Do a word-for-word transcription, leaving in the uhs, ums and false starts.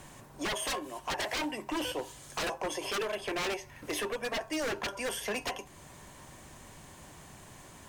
y a Osorno, atacando incluso a los consejeros regionales de su propio partido, del Partido Socialista, que